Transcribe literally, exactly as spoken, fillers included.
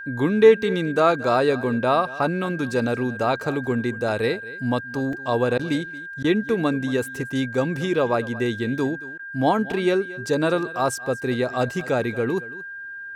ಗುಂಡೇಟಿನಿಂದ ಗಾಯಗೊಂಡ ಹನ್ನೊಂದು ಜನರು ದಾಖಲುಗೊಂಡಿದ್ದಾರೆ ಮತ್ತು ಅವರಲ್ಲಿ ಎಂಟು ಮಂದಿಯ ಸ್ಥಿತಿ ಗಂಭೀರವಾಗಿದೆ ಎಂದು ಮಾಂಟ್ರಿಯಲ್ ಜನರಲ್ ಆಸ್ಪತ್ರೆಯ ಅಧಿಕಾರಿಗಳು